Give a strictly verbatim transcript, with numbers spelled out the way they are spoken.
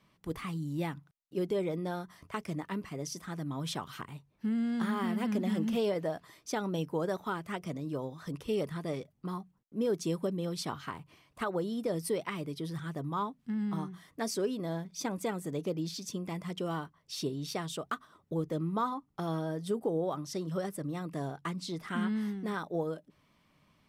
不太一样。有的人呢，他可能安排的是他的毛小孩，嗯啊，他可能很 care 的，像美国的话，他可能有很 care 他的猫，没有结婚，没有小孩，他唯一的最爱的就是他的猫，嗯啊，那所以呢，像这样子的一个离世清单，他就要写一下说啊，我的猫，呃，如果我往生以后要怎么样的安置它，嗯、那我